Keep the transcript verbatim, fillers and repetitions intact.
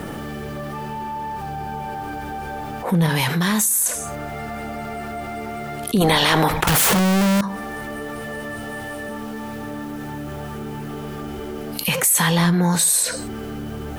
Una vez más, inhalamos profundo, exhalamos